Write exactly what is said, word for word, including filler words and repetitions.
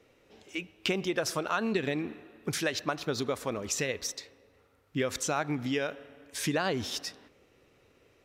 Kennt ihr das von anderen und vielleicht manchmal sogar von euch selbst? Wie oft sagen wir vielleicht?